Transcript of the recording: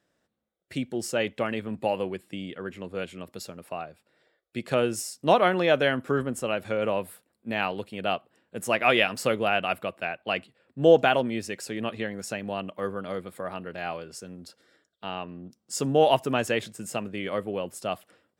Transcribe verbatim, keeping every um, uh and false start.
people say don't even bother with the original version of Persona five. Because not only are there improvements that I've heard of now looking it up, it's like, oh yeah, I'm so glad I've got that. Like, more battle music, so you're not hearing the same one over and over for one hundred hours. And um, some more optimizations in some of the overworld stuff.